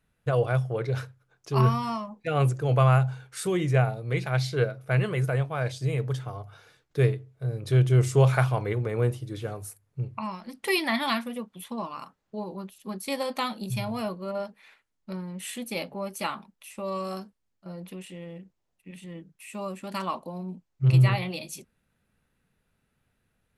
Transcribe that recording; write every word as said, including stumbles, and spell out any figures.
呀，我还活着，就是哦，这样子跟我爸妈说一下，没啥事，反正每次打电话时间也不长，对，嗯，就就是说还好没没问题，就这样子，嗯哦，那对于男生来说就不错了。我我我记得当以前我嗯有个嗯师姐给我讲说，呃，就是就是说说她老公给家里嗯人联系。